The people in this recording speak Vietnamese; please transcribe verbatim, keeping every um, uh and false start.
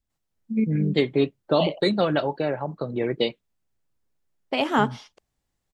Ừ. Ừ, thì, thì cỡ một tiếng thôi là ok rồi, không cần nhiều đâu chị. Vậy Ừ. hả?